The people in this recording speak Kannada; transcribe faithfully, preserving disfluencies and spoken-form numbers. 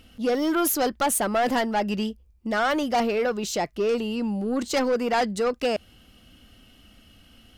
ಎಲ್ರೂ ಸ್ವಲ್ಪ ಸಮಾಧಾನ್ವಾಗಿರಿ. ನಾನೀಗ ಹೇಳೋ ವಿಷ್ಯ ಕೇಳಿ ಮೂರ್ಛೆ ಹೋದಿರಾ ಜೋಕೆ.